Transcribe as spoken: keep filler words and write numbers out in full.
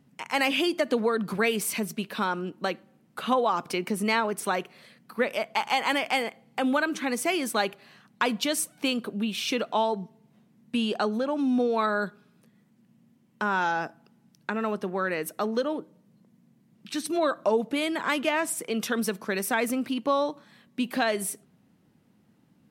and I hate that the word grace has become like co-opted, because now it's like, and, and, and, and what I'm trying to say is like, I just think we should all be a little more, uh, I don't know what the word is, a little just more open, I guess, in terms of criticizing people, because